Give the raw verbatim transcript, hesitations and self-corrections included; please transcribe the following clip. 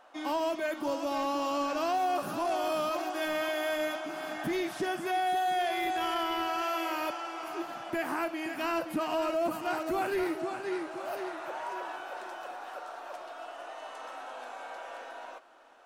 آب گوارا خورده پیش زینب به همین قد تعارف نکنی.